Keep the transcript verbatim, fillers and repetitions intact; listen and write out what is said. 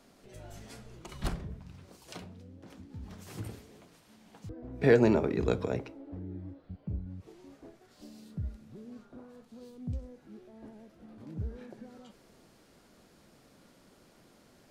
Barely know what you look like.